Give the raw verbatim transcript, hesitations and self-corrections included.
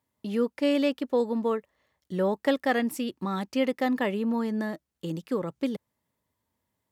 യു.കെ.യിലേക്ക് പോകുമ്പോൾ local currency മാറ്റിയെടുക്കാൻ കഴിയുമോ എന്ന് എനിക്ക് ഉറപ്പില്ല.